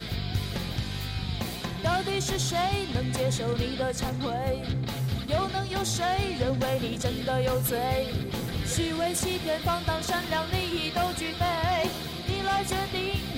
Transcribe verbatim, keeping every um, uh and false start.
到底是谁能接受你的忏悔？又能有谁认为你真的有罪？虚伪欺骗放荡善良你都具备，你来决定